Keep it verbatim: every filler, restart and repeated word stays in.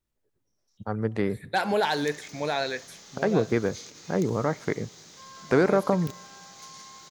على المد ايه؟ لا، مول على اللتر، مول على لتر، مول ايوه على لتر. كده. ايوه رايح فين؟ طب ايه ما افتكر. الرقم؟